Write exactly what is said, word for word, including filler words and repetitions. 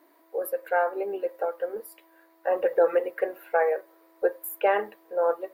was a traveling lithotomist and a Dominican friar with scant knowledge